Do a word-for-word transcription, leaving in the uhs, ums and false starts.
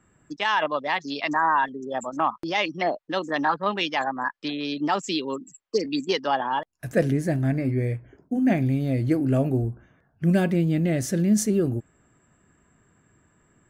ဒီကြားရတော့ဗျာဒီအနာလူရပေါ့နော်ရိုက်နဲ့လောက်ပြီးနောက်ဆုံးပေးကြကမှဒီနောက်စီကိုတစ်ပြီးပြစ်သွားတာအသက်၄၅နှစ်အရွယ်ဦးနိုင်လင်းရဲ့ရုပ်အလောင်းကိုလူနာတင်ရင်နဲ့စလင်းစေးရုံကို